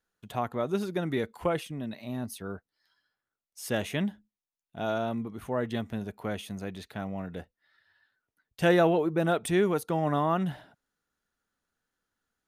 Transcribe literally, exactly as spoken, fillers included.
to talk about. This is going to be a question and answer session. Um, but before I jump into the questions, I just kind of wanted to tell y'all what we've been up to, what's going on.